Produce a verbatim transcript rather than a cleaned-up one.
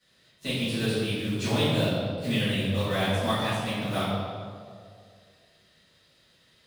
Thank you to those of you who joined the community over at Smart Casting about